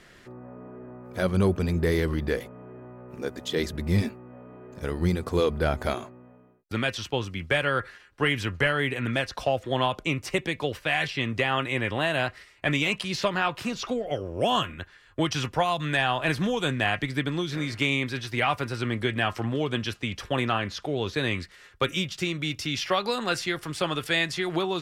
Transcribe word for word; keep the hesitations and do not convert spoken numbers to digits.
Have an opening day every day. Let the chase begin at arena club dot com. The Mets are supposed to be better. Braves are buried, and the Mets cough one up in typical fashion down in Atlanta. And the Yankees somehow can't score a run, which is a problem now. And it's more than that because they've been losing these games. It's just the offense hasn't been good now for more than just the twenty-nine scoreless innings. But each team B T struggling. Let's hear from some of the fans here. Will